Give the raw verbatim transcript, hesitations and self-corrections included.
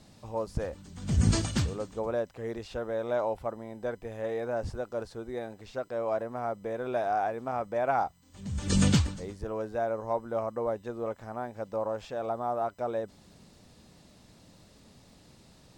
hoose dowlad goboleedka Hirshabeelle oo farmiin dartay hay'adaha sida qarsoodiga ka shaqeeya arrimaha beeralayda arrimaha beeraha ra'iisul wasaare Roble oo dhawaa jadwalka hanaanka doorasho lamada aqal ee